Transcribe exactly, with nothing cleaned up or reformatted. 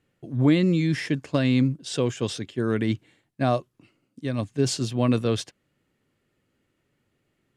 when you should claim Social Security. Now, you know, this is one of those